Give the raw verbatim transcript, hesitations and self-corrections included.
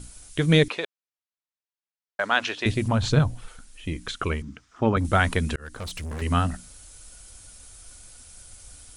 Give me a kiss. I am agitated myself, she exclaimed, falling back into her customary manner.